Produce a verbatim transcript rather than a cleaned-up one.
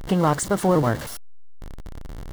Checking locks before work.